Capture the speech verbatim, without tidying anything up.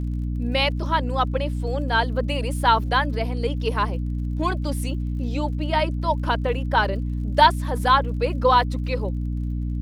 ਮੈਂ ਤੁਹਾਨੂੰ ਆਪਣੇ ਫੋਨ ਨਾਲ ਵਧੇਰੇ ਸਾਵਧਾਨ ਰਹਿਣ ਲਈ ਕਿਹਾ ਹੈ। ਹੁਣ ਤੁਸੀਂ ਯੂ ਪੀ ਆਈ ਧੋਖਾਧੜੀ ਕਾਰਨ ਦਸ ਹਜ਼ਾਰ ਰੁਪਏ, ਗੁਆ ਚੁੱਕੇ ਹੋ।